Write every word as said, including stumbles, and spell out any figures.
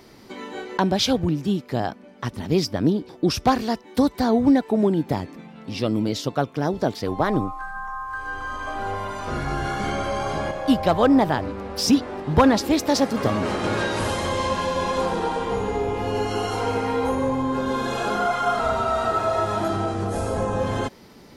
Amb això vull dir que, a través de mi, us parla tota una comunitat. Jo només sóc el clau del seu vano. I que bon Nadal! Sí, bones festes a tothom!